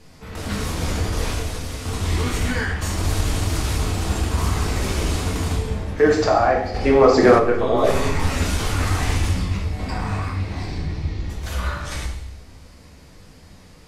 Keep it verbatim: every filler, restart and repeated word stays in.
Here's Ty. He wants to go a different way.